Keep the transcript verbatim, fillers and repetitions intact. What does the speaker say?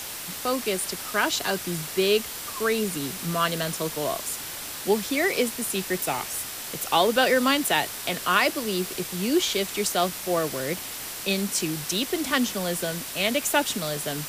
Focus to crush out these big, crazy, monumental goals. Well, here is the secret sauce. It's all about your mindset, and I believe if you shift yourself forward into deep intentionalism and exceptionalism,